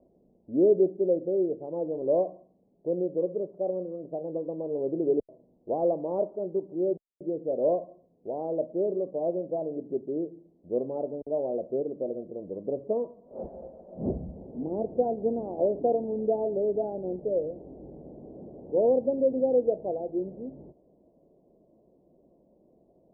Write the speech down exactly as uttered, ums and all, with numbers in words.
ఏ వ్యక్తులైతే ఈ సమాజంలో కొన్ని దురదృష్టకరమైనటువంటి సంఘటనలతో మనల్ని వదిలి వెళ్ళి వాళ్ళ మార్క్ అంటూ క్రియేట్ చేశారో వాళ్ళ పేర్లు తొలగించాలని చెప్పి దుర్మార్గంగా వాళ్ళ పేర్లు తొలగించడం దురదృష్టం. మార్చాల్సిన అవసరం ఉందా లేదా అని అంటే గోవర్ధన్ రెడ్డి గారే చెప్పాలా దీనికి?